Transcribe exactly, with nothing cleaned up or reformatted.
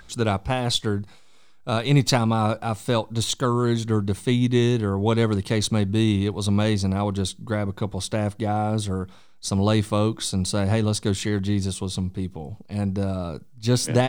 that I pastored, uh, anytime I, I felt discouraged or defeated or whatever the case may be, it was amazing. I would just grab a couple of staff guys or some lay folks and say, hey, let's go share Jesus with some people. And uh, just yeah.